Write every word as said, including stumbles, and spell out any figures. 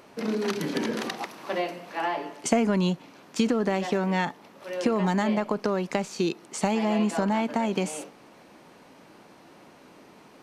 最後に児童代表が今日学んだことを生かし災害に備えたいです